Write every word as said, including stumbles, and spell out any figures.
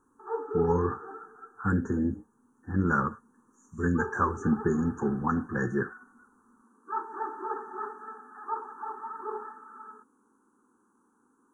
for hunting and love bring a thousand pain for one pleasure.